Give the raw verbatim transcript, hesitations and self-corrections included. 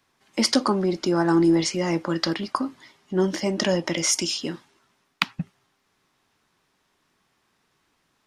Esto convirtió a la Universidad de Puerto Rico en un centro de prestigio.